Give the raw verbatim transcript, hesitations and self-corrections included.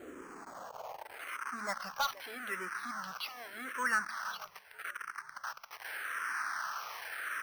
Il a fait partie de l'équipe de Tunisie olympique.